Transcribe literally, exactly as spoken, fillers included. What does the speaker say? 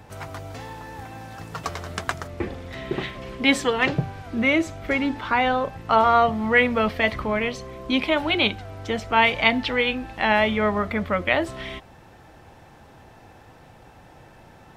This one, this pretty pile of rainbow fat quarters, you can win it just by entering uh, your work in progress.